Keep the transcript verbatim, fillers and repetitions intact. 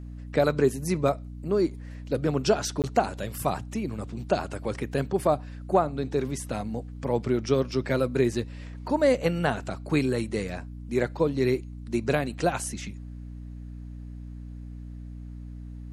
Calabrese, Ziba, noi l'abbiamo già ascoltata, infatti, in una puntata qualche tempo fa, quando intervistammo proprio Giorgio Calabrese. Come è nata quella idea di raccogliere dei brani classici